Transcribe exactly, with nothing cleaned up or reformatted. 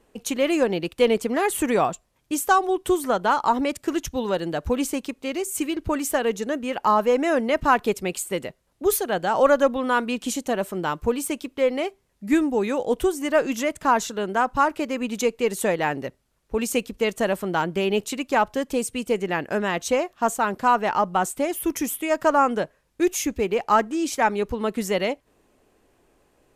Emekçilere yönelik denetimler sürüyor. İstanbul Tuzla'da Ahmet Kılıç Bulvarı'nda polis ekipleri sivil polis aracını bir A V M önüne park etmek istedi. Bu sırada orada bulunan bir kişi tarafından polis ekiplerine gün boyu otuz lira ücret karşılığında park edebilecekleri söylendi. Polis ekipleri tarafından değnekçilik yaptığı tespit edilen Ömer Ç, Hasan K ve Abbas T suçüstü yakalandı. üç şüpheli adli işlem yapılmak üzere